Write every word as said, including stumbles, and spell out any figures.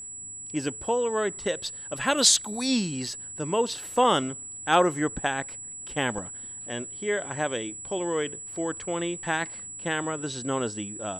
These are Polaroid tips of how to squeeze the most fun out of your pack camera. And here I have a Polaroid four twenty pack camera. This is known as the uh,